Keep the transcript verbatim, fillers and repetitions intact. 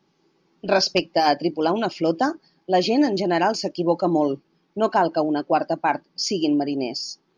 Respecte a tripular una flota, la gent en general s'equivoca molt: no cal que una quarta part siguin mariners.